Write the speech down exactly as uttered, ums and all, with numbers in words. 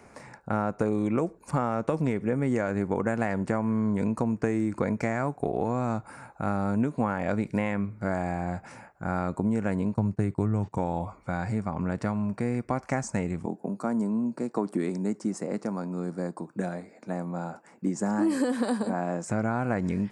À, từ lúc uh, tốt nghiệp đến bây giờ thì Vũ đã làm trong những công ty quảng cáo của uh, nước ngoài ở Việt Nam và uh, cũng như là những công ty của local, và hy vọng là trong cái podcast này thì Vũ cũng có những cái câu chuyện để chia sẻ cho mọi người về cuộc đời làm uh, design và sau đó là những